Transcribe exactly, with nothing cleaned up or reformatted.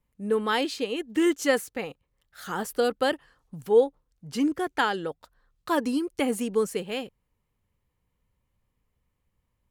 نمائشیں دلچسپ ہیں، خاص طور پر وہ جن کا تعلق قدیم تہذیبوں سے ہے۔